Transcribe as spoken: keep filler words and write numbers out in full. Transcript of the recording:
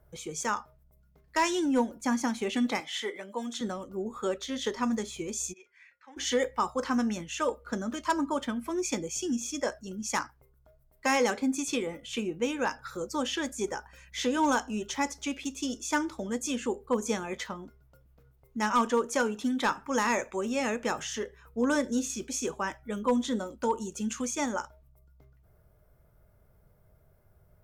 学校。该应用将向学生展示人工智能如何支持他们的学习，同时保护他们免受可能对他们构成风险的信息的影响。该聊天机器人是与微软合作设计的，使用了与 ChatGPT 相同的技术构建而成。南澳洲教育厅长布莱尔·博耶尔表示，无论你喜不喜欢，人工智能都已经出现了。